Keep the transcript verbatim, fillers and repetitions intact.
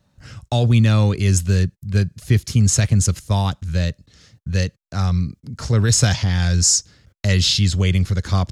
all we know is the the fifteen seconds of thought that that um, Clarissa has as she's waiting for the cop